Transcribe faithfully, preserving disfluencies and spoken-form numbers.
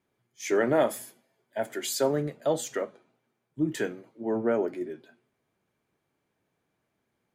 Sure enough, after selling Elstrup, Luton were relegated.